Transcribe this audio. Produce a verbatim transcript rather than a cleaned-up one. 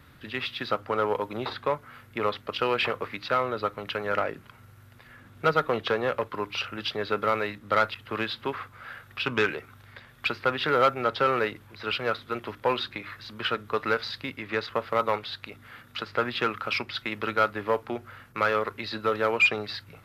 trzydzieści zapłonęło ognisko i rozpoczęło się oficjalne zakończenie rajdu. Na zakończenie, oprócz licznie zebranej braci turystów, przybyli przedstawiciele Rady Naczelnej Zrzeszenia Studentów Polskich Zbyszek Godlewski i Wiesław Radomski, przedstawiciel Kaszubskiej Brygady W O P-u major Izydor Jałoszyński,